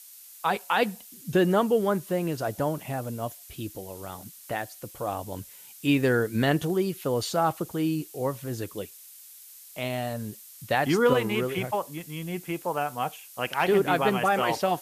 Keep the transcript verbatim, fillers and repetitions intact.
I, I, the number one thing is I don't have enough people around. That's the problem, either mentally, philosophically, or physically. And that's you really need really people. You, you need people that much. Like I Dude, can be I've by been myself. by myself